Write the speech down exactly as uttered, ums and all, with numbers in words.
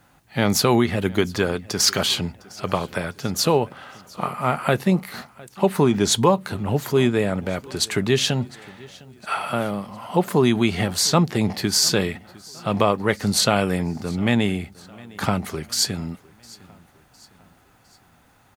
And so we had a good uh, discussion about that. And so I, I think hopefully this book and hopefully the Anabaptist tradition, uh, hopefully we have something to say about reconciling the many conflicts in